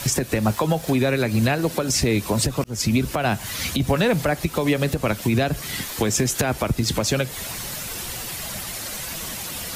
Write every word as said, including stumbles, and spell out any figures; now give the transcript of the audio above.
este tema, cómo cuidar el aguinaldo, cuáles eh, consejos recibir para y poner en práctica, obviamente, para cuidar pues esta participación